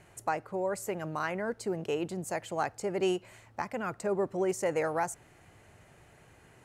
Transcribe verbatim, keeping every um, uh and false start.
by coercing a minor to engage in sexual activity. Back in October, police say they arrested